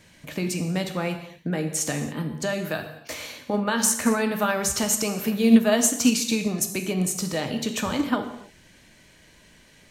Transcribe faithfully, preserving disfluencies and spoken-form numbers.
including Medway, Maidstone and Dover. Well, mass coronavirus testing for university students begins today to try and help